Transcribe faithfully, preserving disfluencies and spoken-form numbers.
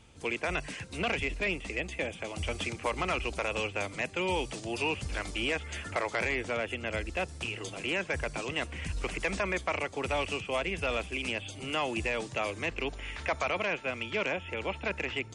metropolitana. No registra incidències, segons ens informen els operadors de metro, autobusos, tramvies, ferrocarrils de la Generalitat i Rodalies de Catalunya. Aprofitem també per recordar als usuaris de les línies nou i deu del metro que per obres de millora, si el vostre trajecte